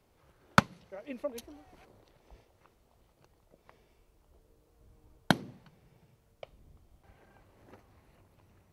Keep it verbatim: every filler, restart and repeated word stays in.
In front, in front.